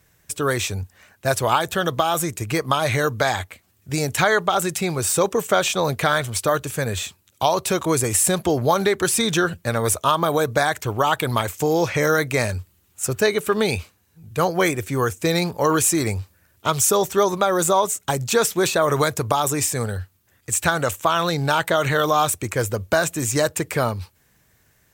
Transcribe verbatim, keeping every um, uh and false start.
Restoration. That's why I turned to Bosley to get my hair back. The entire Bosley team was so professional and kind from start to finish. All it took was a simple one-day procedure, and I was on my way back to rocking my full hair again. So take it from me. Don't wait if you are thinning or receding. I'm so thrilled with my results, I just wish I would have went to Bosley sooner. It's time to finally knock out hair loss because the best is yet to come.